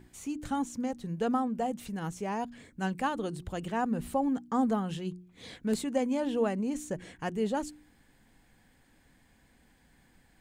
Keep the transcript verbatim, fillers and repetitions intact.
s'ils transmettent une demande d'aide financière dans le cadre du programme Faune en danger. M. Daniel Joannis a déjà